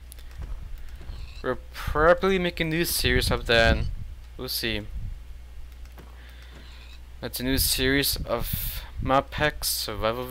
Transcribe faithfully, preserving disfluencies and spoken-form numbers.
We'll probably make a new series of that. We'll see. That's a new series of map packs, survival